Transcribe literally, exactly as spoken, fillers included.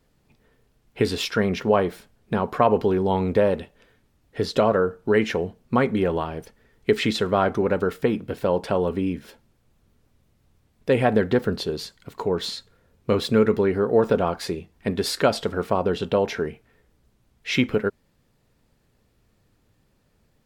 His estranged wife, now probably long dead. His daughter, Rachel, might be alive, if she survived whatever fate befell Tel Aviv. They had their differences, of course, most notably her orthodoxy and disgust of her father's adultery. She put her